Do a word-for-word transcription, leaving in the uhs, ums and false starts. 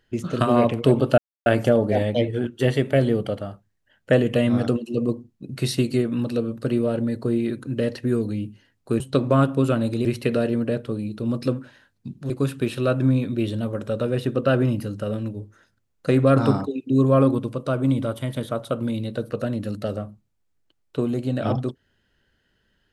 बिस्तर पे हाँ, बैठे अब तो बैठे। पता है क्या हो गया है कि जैसे पहले होता था। पहले टाइम में हाँ। तो मतलब किसी के मतलब परिवार में कोई डेथ भी हो गई, कोई उस तक बात पहुंचाने के लिए रिश्तेदारी में डेथ हो गई, तो मतलब कोई स्पेशल आदमी भेजना पड़ता था, वैसे पता भी नहीं चलता था उनको। कई बार तो हाँ। कोई दूर वालों को तो पता भी नहीं था, छः छः सात सात महीने तक पता नहीं चलता था। तो लेकिन हाँ। अब